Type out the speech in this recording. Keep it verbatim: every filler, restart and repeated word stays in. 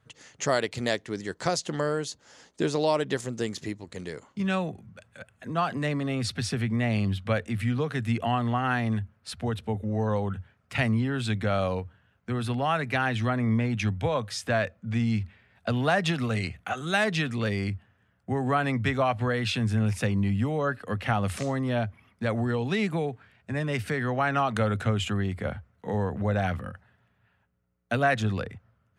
try to connect with your customers. There's a lot of different things people can do. You know, not naming any specific names, but if you look at the online sportsbook world ten years ago, there was a lot of guys running major books that the allegedly, allegedly were running big operations in, let's say, New York or California that were illegal, and then they figure, why not go to Costa Rica or whatever? Allegedly.